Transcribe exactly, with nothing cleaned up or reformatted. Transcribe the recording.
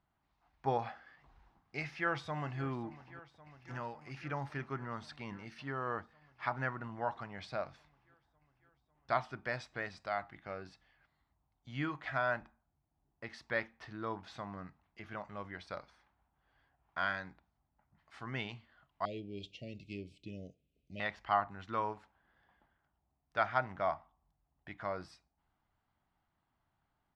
But if you're someone who, you know, if you don't feel good in your own skin, if you're have never done work on yourself, that's the best place to start, because you can't expect to love someone if you don't love yourself. And for me, I was trying to give, you know, my ex-partners love that I hadn't got, because